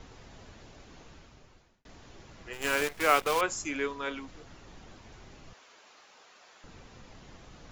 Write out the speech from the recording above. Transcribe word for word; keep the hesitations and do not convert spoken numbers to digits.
Меня Олимпиада Васильевна любит.